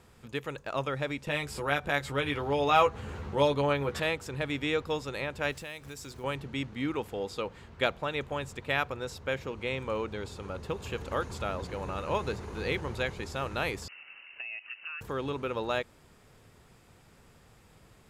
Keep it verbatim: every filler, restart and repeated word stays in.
Different other heavy tanks. The Rat Pack's ready to roll out. We're all going with tanks and heavy vehicles and anti-tank. This is going to be beautiful. So we've got plenty of points to cap on this special game mode. There's some uh, tilt-shift art styles going on. Oh, the, the Abrams actually sound nice. For a little bit of a lag.